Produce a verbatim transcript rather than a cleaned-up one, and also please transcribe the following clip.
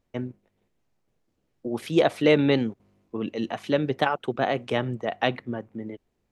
وفي افلام منه، والافلام بتاعته بقى جامده اجمد من